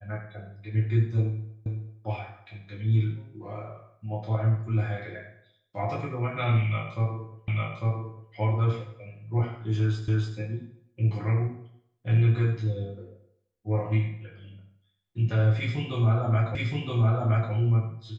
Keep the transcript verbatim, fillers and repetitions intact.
هناك كان جميل جدا. البحر كان جميل ومطاعم وكل حاجة يعني. فأعتقد لو إحنا نقرر نقرر الحوار ده فنروح لجهاز تاني ونجربه، لأن بجد هو رهيب يعني. أنت في فندق معلق معاك في فندق معلق معاك عموما